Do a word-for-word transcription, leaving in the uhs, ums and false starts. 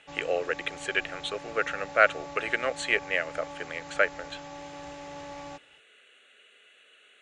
He already considered himself a veteran of battle, but he could not see it now without feeling excitement.